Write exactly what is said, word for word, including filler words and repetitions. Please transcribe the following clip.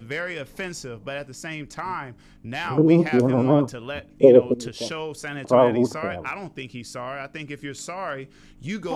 very offensive, but at the same time, now we have him on to let, you know, to show San Antonio that he's sorry. I don't think he's sorry. I think if you're sorry, you go